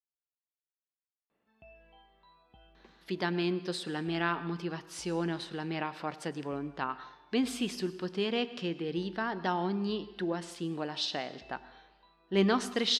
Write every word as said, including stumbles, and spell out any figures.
Affidamento sulla mera motivazione o sulla mera forza di volontà, bensì sul potere che deriva da ogni tua singola scelta. Le nostre scelte